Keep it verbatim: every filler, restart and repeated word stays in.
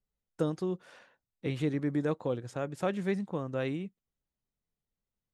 tanto ingerir bebida alcoólica, sabe? Só de vez em quando. Aí